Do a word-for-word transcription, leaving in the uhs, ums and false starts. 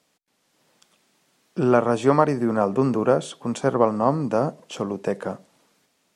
La regió meridional d'Hondures conserva el nom de Choluteca.